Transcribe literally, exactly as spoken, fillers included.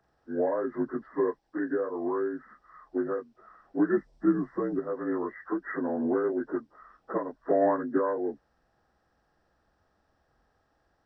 wise. We could surf big out of reefs. We had, we just didn't seem to have any restriction on where we could kind of find and go.